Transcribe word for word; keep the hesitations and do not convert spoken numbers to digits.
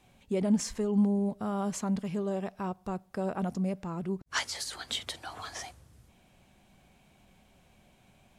Jeden z filmů uh, Sandry Hiller a pak uh, Anatomie pádu. I just want you to know one thing.